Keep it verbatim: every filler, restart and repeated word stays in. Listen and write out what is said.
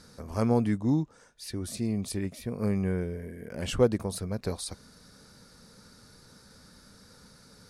vraiment du goût, c'est aussi une sélection, une, un choix des consommateurs, ça.